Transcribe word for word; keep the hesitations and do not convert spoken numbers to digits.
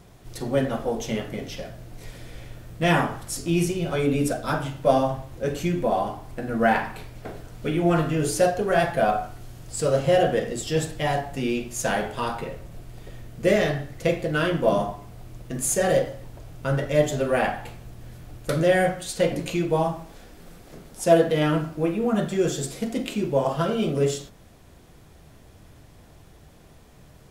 to win the whole championship. Now, it's easy. All you need is an object ball, a cue ball, and the rack. What you want to do is set the rack up so the head of it is just at the side pocket. Then take the nine ball and set it on the edge of the rack. From there, just take the cue ball, set it down. What you want to do is just hit the cue ball high English